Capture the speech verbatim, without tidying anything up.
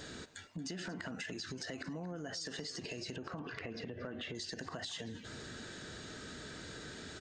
Different countries will take more or less sophisticated or complicated approaches to the question.